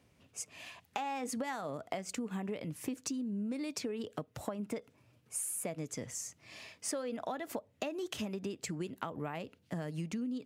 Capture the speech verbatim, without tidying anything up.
as well as two hundred fifty military-appointed senators. So in order for any candidate to win outright, uh, you do need